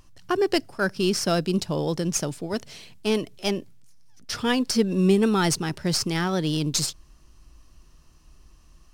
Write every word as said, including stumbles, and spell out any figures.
I'm a bit quirky, so I've been told, and so forth. And and trying to minimize my personality and just